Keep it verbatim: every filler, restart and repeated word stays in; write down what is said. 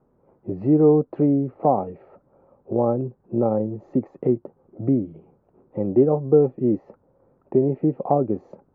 zero three five one nine six eight B, and date of birth is twenty-fifth August